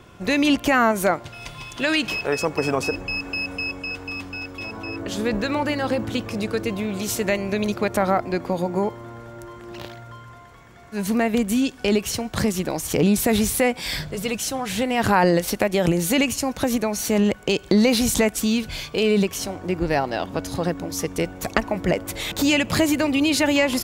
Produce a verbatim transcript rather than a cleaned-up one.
deux mille quinze. Loïc. Élection présidentielle. Je vais demander une réplique du côté du lycée Dominique Ouattara de Korogo. Vous m'avez dit élection présidentielle. Il s'agissait des élections générales, c'est-à-dire les élections présidentielles et législatives et l'élection des gouverneurs. Votre réponse était incomplète. Qui est le président du Nigeria ?